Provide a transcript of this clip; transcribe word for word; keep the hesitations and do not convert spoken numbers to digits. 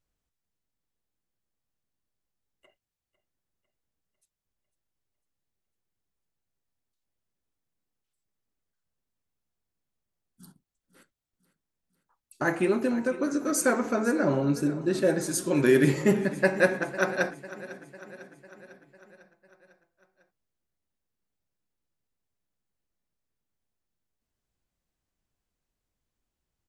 Aqui não tem muita coisa que eu saiba fazer, não. Não sei deixar eles se esconderem.